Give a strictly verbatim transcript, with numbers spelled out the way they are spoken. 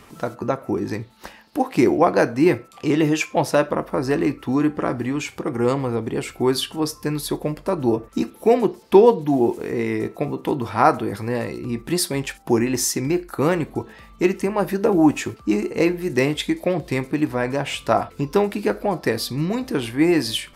da, da coisa, hein? Porque o H D ele é responsável para fazer a leitura e para abrir os programas, abrir as coisas que você tem no seu computador. E como todo, é, como todo hardware, né, e principalmente por ele ser mecânico, ele tem uma vida útil e é evidente que com o tempo ele vai gastar. Então o que, que acontece? Muitas vezes